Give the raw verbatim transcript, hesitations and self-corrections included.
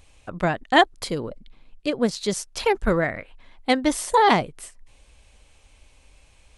brought up to it. It was just temporary. And besides,